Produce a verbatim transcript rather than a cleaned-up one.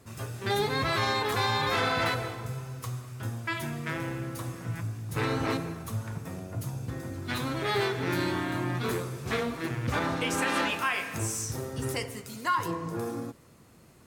Ich setze die Eins. Ich setze die Neun.